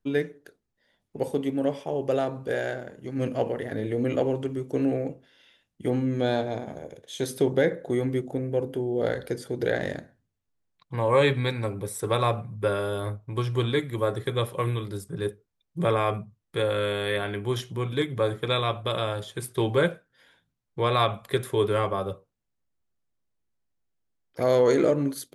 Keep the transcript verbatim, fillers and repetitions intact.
ليج، وباخد يوم راحة وبلعب آه، يومين أبر. يعني اليومين الأبر دول بيكونوا يوم آه، شيست وباك، ويوم بيكون برضو آه، كتف ودراع يعني. انا قريب منك بس بلعب آه، بوش بول ليج، وبعد كده في ارنولد سبليت بلعب آه، يعني بوش بول ليج، بعد كده العب بقى شيست وباك، والعب كتف ودراع بعدها. اه، وايه الأرنولد